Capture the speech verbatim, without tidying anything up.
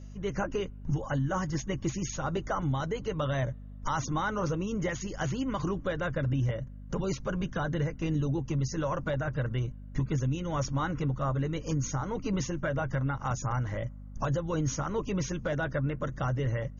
देखा कि वो अल्लाह जिसने किसी साबिका मादे के बगैर आसमान और जमीन जैसी अजीम मखलूक पैदा कर दी है, तो वो इस पर भी कादिर है कि इन लोगों की मिसल और पैदा कर दे, क्योंकि जमीन और आसमान के मुकाबले में इंसानों की मिसल पैदा करना आसान है। और जब वो इंसानों की मिसल पैदा करने पर कादिर है